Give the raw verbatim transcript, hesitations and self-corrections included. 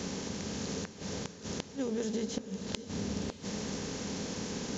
любишь детей?